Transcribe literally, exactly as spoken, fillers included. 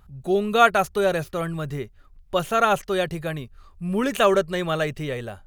गोंगाट असतो या रेस्टॉरंटमध्ये, पसारा असतो या ठिकाणी, मुळीच आवडत नाही मला इथे यायला.